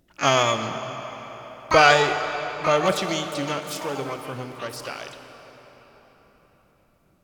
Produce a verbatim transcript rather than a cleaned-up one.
Um, by, by what you eat, do not destroy the one for whom Christ died.